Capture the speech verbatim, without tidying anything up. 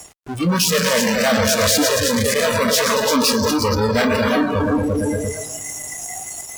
Pudimos ser reintegrados y así defender al Consejo con sentido de gran conjunto.